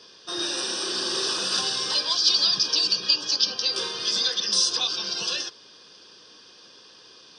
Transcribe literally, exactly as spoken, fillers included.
I watched you learn to do the things you can do. You think I can stop a bullet?